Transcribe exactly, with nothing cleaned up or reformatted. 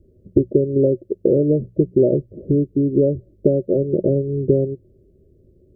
You can like elastic like, which you just tap and and then